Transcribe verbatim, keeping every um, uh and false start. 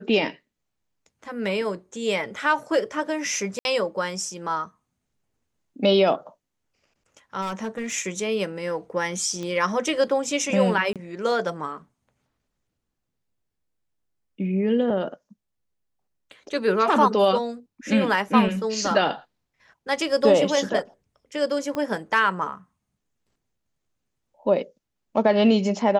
电。它没有电，它会，它跟时间有关系吗？没有。啊，它跟时间也没有关系。然后这个东西是用来嗯，娱乐的吗？娱乐就比如说放差不多。松，是用来放嗯嗯，松的。是的。那这个东西对，会很，是的。这个东西会很大吗？会。我感觉你已经猜到。